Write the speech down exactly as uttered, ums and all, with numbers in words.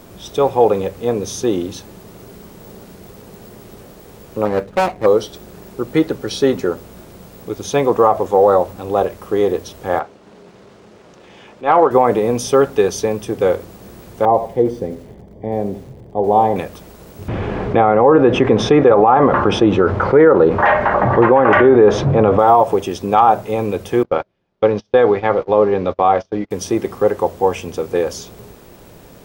still holding it in the C's. And on the top post, repeat the procedure with a single drop of oil and let it create its path. Now we're going to insert this into the valve casing and align it. Now, in order that you can see the alignment procedure clearly, we're going to do this in a valve which is not in the tuba, but instead we have it loaded in the vise so you can see the critical portions of this.